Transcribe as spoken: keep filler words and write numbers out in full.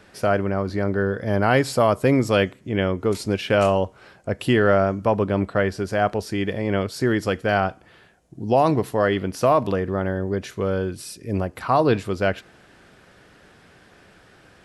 side when I was younger, and I saw things like, you know, Ghost in the Shell, Akira, Bubblegum Crisis, Appleseed, you know, series like that, long before I even saw Blade Runner, which was in like college was actually